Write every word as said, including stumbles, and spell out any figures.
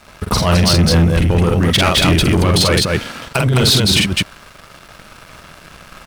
clients and, and, and people that reach out to you to the website. I'm going to assume that you